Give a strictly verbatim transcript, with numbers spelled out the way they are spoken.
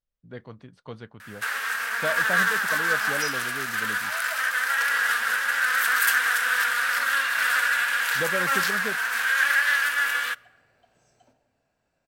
de consecutivas. O sea, esta gente que está en la universidad lo logró de League of Legends. No, pero es que entonces...